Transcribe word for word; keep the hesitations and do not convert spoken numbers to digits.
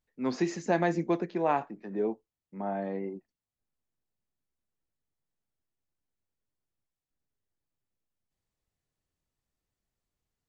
Não sei se sai mais em conta que lata, entendeu? Mas